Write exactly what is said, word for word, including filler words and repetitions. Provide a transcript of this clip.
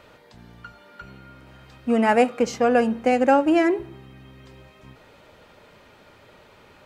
Y una vez que yo lo integro bien,